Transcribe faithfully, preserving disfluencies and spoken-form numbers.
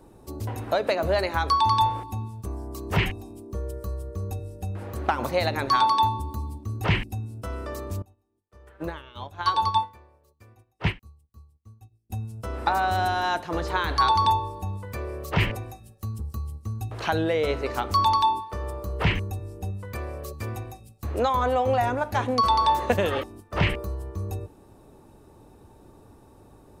เอ้ยไปกับเพื่อนนะครับต่างประเทศแล้วกันครับหนาวครับเอ่อธรรมชาติครับทะเลสิครับนอนโรงแรมแล้วกัน